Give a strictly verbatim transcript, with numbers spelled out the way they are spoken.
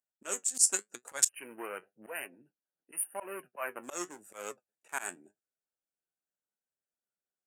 Notice that the question word when is followed by the modal verb can.